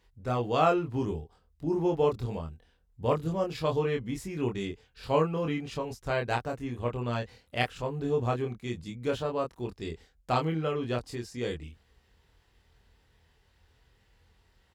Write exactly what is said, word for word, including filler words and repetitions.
the wall bureau, পূর্ব বর্ধমান, বর্ধমান শহরে BC রোডে স্বর্ণ ঋণ সংস্থায় ডাকাতির ঘটনায় এক সন্দেহভাজনকে জিজ্ঞাসাবাদ করতে তামিলনাড়ু যাচ্ছে সিআইডি